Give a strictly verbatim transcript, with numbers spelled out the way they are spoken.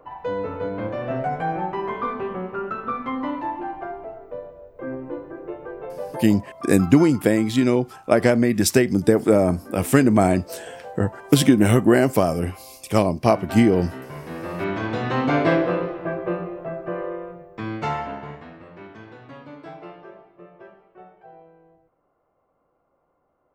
And doing things, you know, like I made the statement that uh, a friend of mine, or excuse me, her grandfather, they call him Papa Gill.